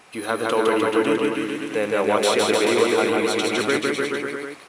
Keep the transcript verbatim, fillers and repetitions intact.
If you haven't already done it, then uh, watch the other video on how to use Gingerbread.